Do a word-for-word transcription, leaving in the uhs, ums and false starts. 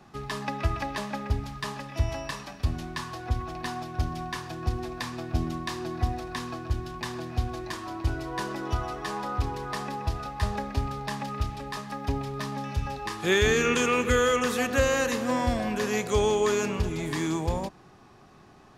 Hey, little girl, is your daddy home? Did he go and leave you all?